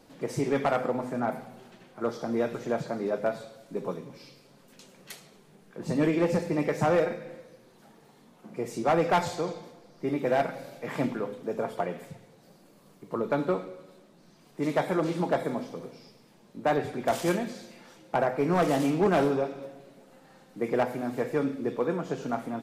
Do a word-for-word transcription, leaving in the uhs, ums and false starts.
que sirve para promocionar a los candidatos y las candidatas de Podemos. El señor Iglesias tiene que saber que si va de casto, tiene que dar ejemplo de transparencia. Y por lo tanto, tiene que hacer lo mismo que hacemos todos. Dar explicaciones para que no haya ninguna duda de que la financiación de Podemos es una financiación